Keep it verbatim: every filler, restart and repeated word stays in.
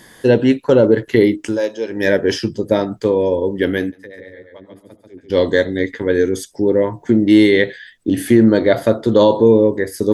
Da piccola perché Heath Ledger mi era piaciuto tanto, ovviamente, quando ha fatto il Joker nel Cavaliere Oscuro, quindi il film che ha fatto dopo, che è stato